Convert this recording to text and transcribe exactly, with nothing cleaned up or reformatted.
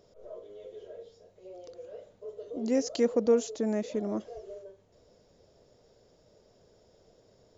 детские художественные фильмы